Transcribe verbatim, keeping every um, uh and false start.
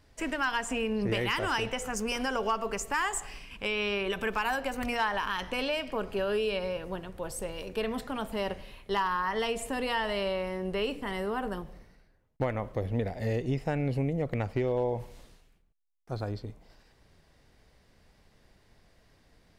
Es que te Magazine sí, verano, ahí, ahí te estás viendo lo guapo que estás, eh, lo preparado que has venido a la a tele, porque hoy, eh, bueno, pues eh, queremos conocer la, la historia de, de Ethan, Eduardo. Bueno, pues mira, eh, Ethan es un niño que nació... Estás ahí, sí.